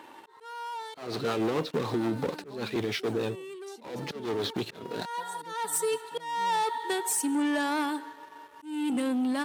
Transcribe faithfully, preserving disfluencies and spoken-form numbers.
از غلات و حبوبات ذخیره شده آبجو درست می‌کردند.